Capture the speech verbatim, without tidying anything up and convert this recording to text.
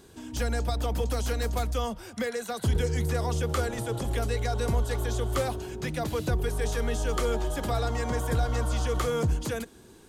Je n'ai pas de temps pour toi, je n'ai pas le temps. Mais les instrus de Hugues en Shuffle, il se trouve qu'un des gars de mon check c'est chauffeur. Décapotable fait sécher mes cheveux. C'est pas la mienne mais c'est la mienne si je veux. Je n'ai